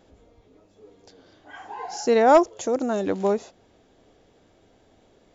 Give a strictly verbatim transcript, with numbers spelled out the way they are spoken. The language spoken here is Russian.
сериал черная любовь